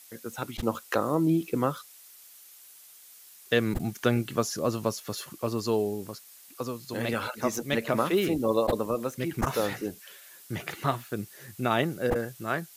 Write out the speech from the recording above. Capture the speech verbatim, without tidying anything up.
Das habe ich noch gar nie gemacht. Ähm, und dann was, also was, was, also so, was, also so äh, Mac, ja, diese McCafé oder, oder was gibt's da? McMuffin. Nein, äh, nein,